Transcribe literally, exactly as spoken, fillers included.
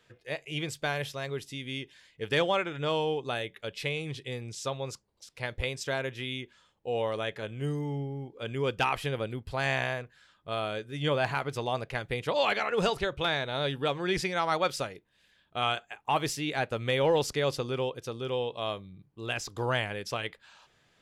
even Spanish language T V, if they wanted to know like a change in someone's campaign strategy or like a new a new adoption of a new plan, uh, you know, that happens along the campaign trail. Oh, I got a new healthcare plan. Uh, I'm releasing it on my website. Uh, obviously, at the mayoral scale, it's a little it's a little um, less grand. It's like,